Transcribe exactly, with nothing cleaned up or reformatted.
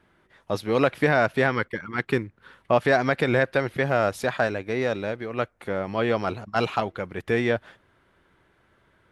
اصل بيقول لك فيها فيها مك... اماكن. اه فيها اماكن اللي هي بتعمل فيها سياحه علاجيه، اللي هي بيقول لك ميه مل- مالحه وكبريتيه.